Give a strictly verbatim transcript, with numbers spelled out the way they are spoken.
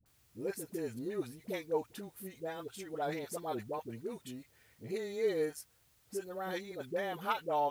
listen to his music. You can't go two feet down the street without hearing somebody bumping Gucci. And here he is, sitting around eating a damn hot dog